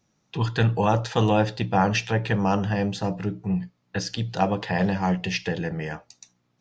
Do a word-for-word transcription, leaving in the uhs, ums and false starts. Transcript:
Durch den Ort verläuft die Bahnstrecke Mannheim–Saarbrücken, es gibt aber keine Haltestelle mehr.